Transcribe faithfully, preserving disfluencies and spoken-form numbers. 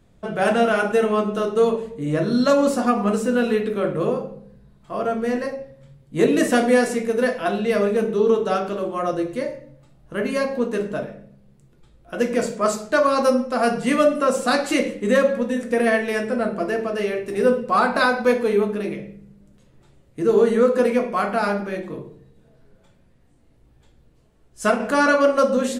Banner ಆದಿರುವಂಥದ್ದು ಎಲ್ಲವೂ ಸಹ ಮನಸ್ಸಿನಲ್ಲಿ ಇಟ್ಕೊಂಡು ಅವರ ಮೇಲೆ ಎಲ್ಲಿ ಸಮಯ ಸಿಕ್ಕಿದ್ರೆ ಅಲ್ಲಿ ಅವರಿಗೆ ದೂರು ದಾಖಲು ಮಾಡೋದಕ್ಕೆ ರೆಡಿಯಾಗಿ ಕೂತಿರ್ತಾರೆ. ಅದಕ್ಕೆ ಸ್ಪಷ್ಟವಾದಂತಹ ಜೀವಂತ ಸಾಕ್ಷಿ ಇದೇ ಪುದಿಕೆರೆಹಳ್ಳಿ ಅಂತ ನಾನು ಪದೇ ಪದೇ ಹೇಳ್ತೀನಿ. ಇದೊಂದು ಪಾಠ ಆಗಬೇಕು ಯುವಕರಿಗೆ, ಇದು ಯುವಕರಿಗೆ ಪಾಠ ಆಗಬೇಕು. ಸರ್ಕಾರವನ್ನು ದೂಷ